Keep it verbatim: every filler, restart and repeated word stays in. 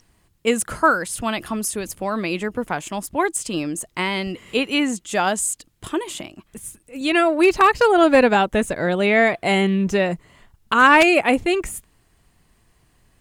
is cursed when it comes to its four major professional sports teams, and it is just punishing. You know, we talked a little bit about this earlier, and uh, I I think